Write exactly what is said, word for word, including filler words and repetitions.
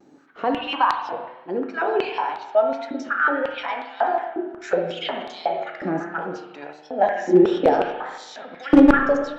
Hallo liebe Antje, hallo Claudia, ich freue mich total über die Einladung, schon wieder mit dir einen Podcast machen zu dürfen. Das ist mega. Und ich mag das